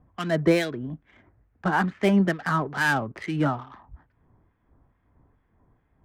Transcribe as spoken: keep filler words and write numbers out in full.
on a daily, but I'm saying them out loud to y'all.